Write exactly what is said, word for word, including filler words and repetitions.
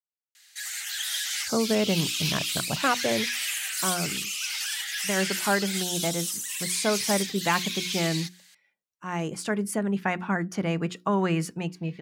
COVID, and, and that's not what happened. Um, there's a part of me that is was so excited to be back at the gym. I started seventy-five hard today, which always makes me feel